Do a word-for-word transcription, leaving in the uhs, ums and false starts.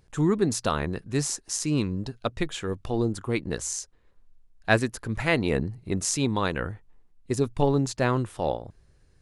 To Rubinstein, this seemed a picture of Poland's greatness, as its companion, in C minor, is of Poland's downfall.